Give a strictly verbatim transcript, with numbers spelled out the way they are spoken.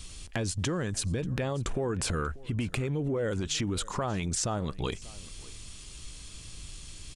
As Durrance bent down towards her, he became aware that she was crying silently.